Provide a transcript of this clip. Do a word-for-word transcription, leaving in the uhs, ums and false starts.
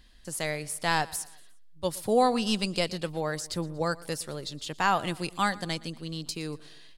necessary steps before we even get to divorce to work this relationship out. And if we aren't, then I think we need to